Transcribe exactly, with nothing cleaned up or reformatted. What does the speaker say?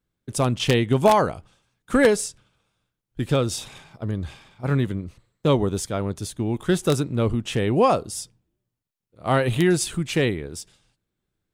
It's on Che Guevara. Chris, because, I mean, I don't even know where this guy went to school. Chris doesn't know who Che was. All right, here's who Che is.